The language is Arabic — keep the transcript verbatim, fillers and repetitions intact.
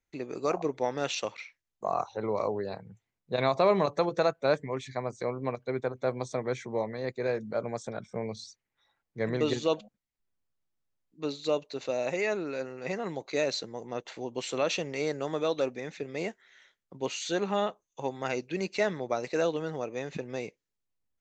اللي بإيجار بأربعمية الشهر. ده حلو قوي يعني. يعني يعتبر مرتبه تلات آلاف، ما يقولش خمس، يقول مرتبه تلات آلاف مثلا، مبقاش أربعمية كده، يبقى له مثلا ألفين ونص. جميل جدا. بالظبط. بالظبط، فهي ال... ال- هنا المقياس، ما ما تبصلهاش ان ايه ان هم بياخدوا أربعين في المية. بص لها هم هيدوني كام وبعد كده ياخدوا منهم أربعين في المية.